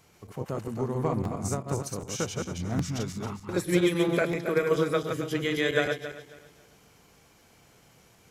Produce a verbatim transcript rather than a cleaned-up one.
Kwota wygórowana za to, co przeszedł mężczyzna. To jest minimum takie, które może zadośćuczynienie dać